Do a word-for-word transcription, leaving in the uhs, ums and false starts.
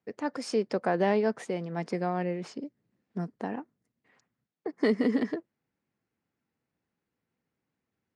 タクシーとか大学生に間違われるし、乗ったら。